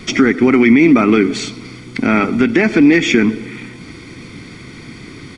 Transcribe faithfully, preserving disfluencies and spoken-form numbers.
strict. What do we mean by loose? Uh, the definition